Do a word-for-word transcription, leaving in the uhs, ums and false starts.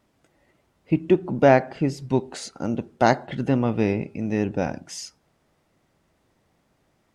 He took back his books and packed them away in their bags.